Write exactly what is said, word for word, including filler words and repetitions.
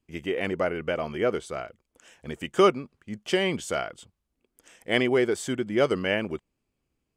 He could get anybody to bet on the other side. And if he couldn't, he'd change sides. Any way that suited the other man would